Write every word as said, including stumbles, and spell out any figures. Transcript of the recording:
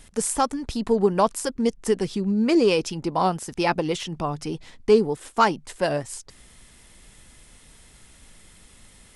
The Southern people will not submit to the humiliating demands of the Abolition Party. They will fight first.